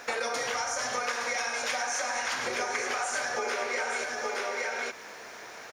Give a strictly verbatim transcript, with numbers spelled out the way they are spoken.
¿Qué es lo que pasa en Colombia, mi casa? ¿Qué es lo que pasa en Colombia, mi Colombia, mi